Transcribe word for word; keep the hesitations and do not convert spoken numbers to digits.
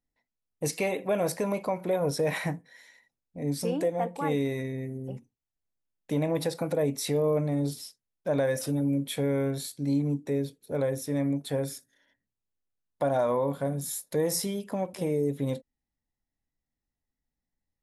Es que, bueno, es que es muy complejo, o sea, es un ¿Sí? tema Tal cual. que tiene muchas contradicciones, a la vez tiene muchos límites, a la vez tiene muchas paradojas. Entonces sí, como que Sí. definir